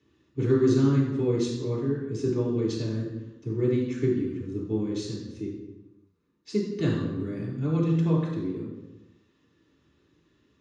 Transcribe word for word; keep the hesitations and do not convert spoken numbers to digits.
But her resigned voice brought her, as it always had, the ready tribute of the boy's sympathy. "Sit down, Graham. I want to talk to you."